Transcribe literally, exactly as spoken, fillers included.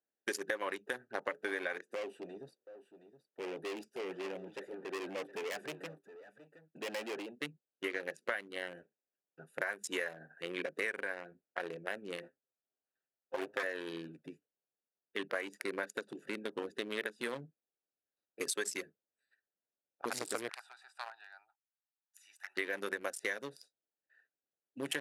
ese tema ahorita, aparte de la de Estados Unidos. Por lo que he visto, llega mucha gente del norte de África, de Medio Oriente. Llegan a España, a Francia, a Inglaterra, a Alemania. Ahorita el, el país que más está sufriendo con esta inmigración es Suecia. Ah, no sabía que Suecia estaban llegando. Sí, están llegando demasiados. Mucha